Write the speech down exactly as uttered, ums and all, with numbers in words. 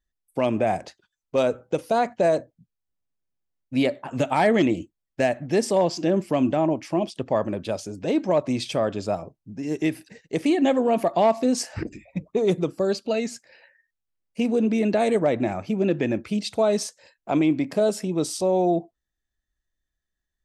from that. But the fact that the, the irony that this all stemmed from Donald Trump's Department of Justice, they brought these charges out. If, if he had never run for office in the first place, he wouldn't be indicted right now. He wouldn't have been impeached twice. I mean, because he was so